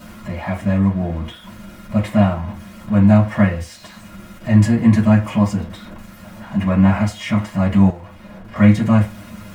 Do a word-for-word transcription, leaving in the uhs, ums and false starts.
they have their reward. But thou, when thou prayest, enter into thy closet, and when thou hast shut thy door, pray to thy